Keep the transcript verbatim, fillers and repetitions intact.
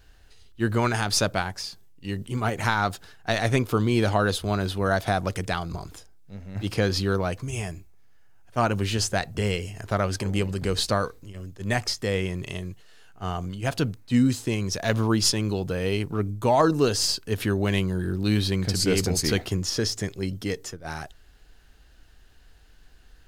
you're going to have setbacks. You you might have, I, I think for me, the hardest one is where I've had like a down month mm-hmm. because you're like, man, I thought it was just that day. I thought I was going to be able to go start, you know, the next day. And, and um, you have to do things every single day, regardless if you're winning or you're losing, to be able to consistently get to that.